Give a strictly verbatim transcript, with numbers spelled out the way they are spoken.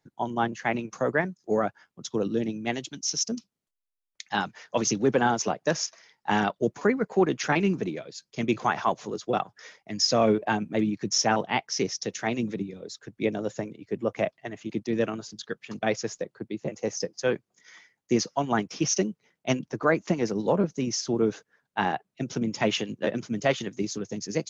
online training program or a, what's called a learning management system. Um, obviously, webinars like this uh, or pre-recorded training videos can be quite helpful as well. And so um, maybe you could sell access to training videos, could be another thing that you could look at. And if you could do that on a subscription basis, that could be fantastic too. There's online testing. And the great thing is a lot of these sort of uh, implementation, the implementation of these sort of things is actually